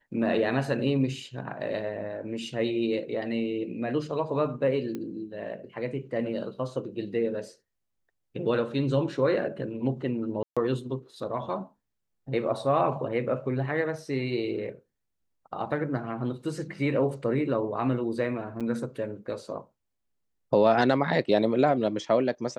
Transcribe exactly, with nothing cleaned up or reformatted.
ما يعني مثلا ايه مش آه، مش هي يعني ملوش علاقه بقى بباقي ال- الحاجات التانية الخاصه بالجلديه بس. هو لو في نظام شويه كان ممكن الموضوع يظبط الصراحه. هيبقى صعب وهيبقى كل حاجه، بس اعتقد ان هنختصر كتير قوي في الطريق لو عملوا زي ما هندسه بتعمل كده الصراحه. هو انا معاك يعني، لا أنا مش هقول لك مثلا